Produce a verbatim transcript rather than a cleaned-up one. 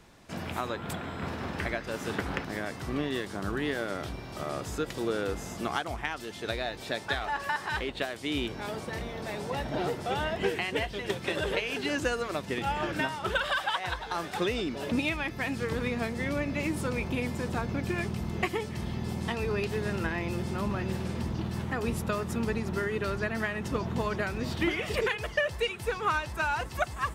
I was like, I got tested. I got chlamydia, gonorrhea, uh, syphilis. No, I don't have this shit. I got it checked out. H I V. I was sitting here like, what the fuck? And that shit is contagious. As I'm, I'm kidding. Oh no. And I'm clean. Me and my friends were really hungry one day, so we came to a taco truck and we waited in line with no money. And we stole somebody's burritos and I ran into a pole down the street trying to take some hot sauce.